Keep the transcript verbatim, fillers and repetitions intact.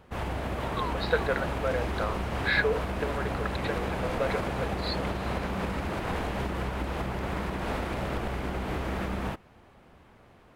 Questa alternativa realtà, Shaw è uno dei cortigiani del malvagio Apocalisse.